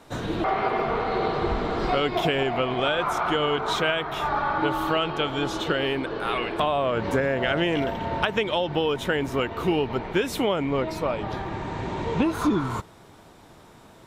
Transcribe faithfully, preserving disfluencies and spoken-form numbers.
Okay, but let's go check the front of this train out. Oh, dang. I mean, I think all bullet trains look cool, but this one looks like, this is